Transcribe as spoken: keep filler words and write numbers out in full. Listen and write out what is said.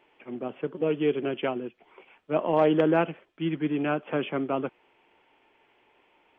çərşənbəsi bunlar yerinə gəlir və ailələr bir-birinə çərşənbəlik